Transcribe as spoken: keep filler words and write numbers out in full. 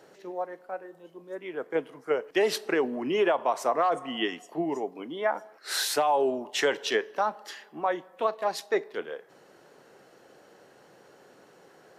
Este oarecare nedumerire, pentru că despre unirea Basarabiei cu România s-au cercetat mai toate aspectele.